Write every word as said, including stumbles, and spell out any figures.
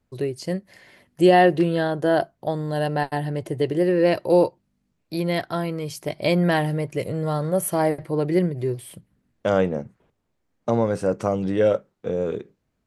olduğu için diğer dünyada onlara merhamet edebilir ve o yine aynı işte en merhametli ünvanına sahip olabilir mi diyorsun? Aynen. Ama mesela Tanrı'ya e,